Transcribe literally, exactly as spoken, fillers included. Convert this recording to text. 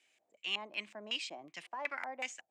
and information to fiber artists